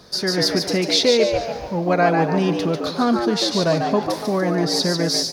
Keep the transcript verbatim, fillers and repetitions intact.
service would take shape, or what I would need to accomplish what I hoped for in this service.